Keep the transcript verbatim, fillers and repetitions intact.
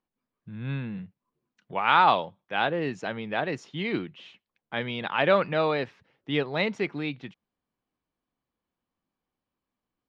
Mm. Wow. That is I mean, that is huge. I mean, I don't know if the Atlantic League det